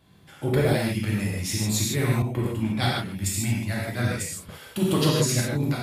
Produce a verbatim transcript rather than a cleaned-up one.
operai e dipendenti, se non si creano opportunità per investimenti anche dall'estero, tutto ciò che si racconta